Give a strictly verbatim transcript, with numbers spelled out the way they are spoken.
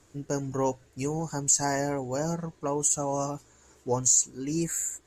In Pembroke, New Hampshire, where Plausawa once lived.